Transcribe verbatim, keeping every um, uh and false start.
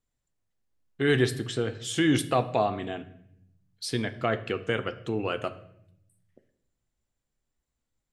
yhdistyksen syystapaaminen. Sinne kaikki on tervetulleita.